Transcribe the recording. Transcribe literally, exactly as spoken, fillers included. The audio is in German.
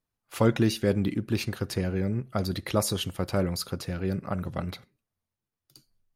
Folglich werden die üblichen Kriterien, also die klassischen Verteilungskriterien, angewandt.